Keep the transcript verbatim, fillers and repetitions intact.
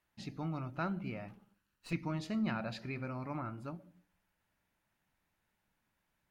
Si pongono tanti è: si può insegnare a scrivere un romanzo?